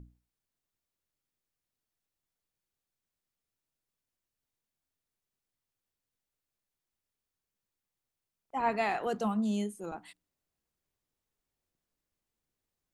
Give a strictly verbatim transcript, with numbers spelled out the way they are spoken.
大概我懂你意思了。